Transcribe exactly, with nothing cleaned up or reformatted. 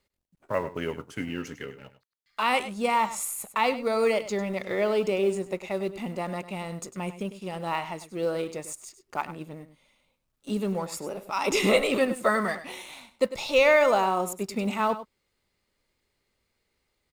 probably over two years ago now. I yes, I wrote it during the early days of the COVID pandemic, and my thinking on that has really just gotten even, even more solidified and even firmer. The parallels between how